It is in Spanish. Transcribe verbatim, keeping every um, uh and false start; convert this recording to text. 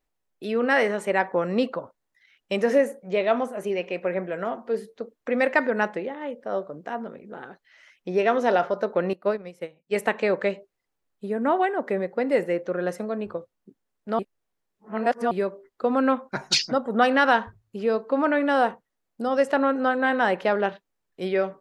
y una de esas era con Nico. Entonces llegamos así de que, por ejemplo, ¿no? Pues tu primer campeonato, y ya he estado contándome, y, y llegamos a la foto con Nico y me dice, ¿y esta qué o qué? Y yo, no, bueno, que me cuentes de tu relación con Nico. No, no, y yo, ¿cómo no? No, pues no hay nada. Y yo, ¿cómo no hay nada? No, de esta no, no, no hay nada de qué hablar. Y yo,